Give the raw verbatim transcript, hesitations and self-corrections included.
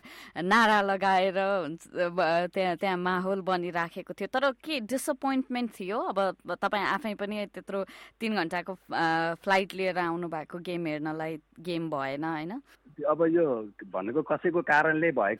नारा लगाएर त्यहाँ त्यहाँ माहौल बनिराखेको थियो। तर के डिसअपोइन्टमेन्ट थियो? अब तपाईँ आफै पनि त्यत्रो तीन घन्टाको फ्लाइट लिएर आउनु भएको गेम हेर्नलाई, गेम भएन होइन? अब यो भनेको कसैको कारणले भएको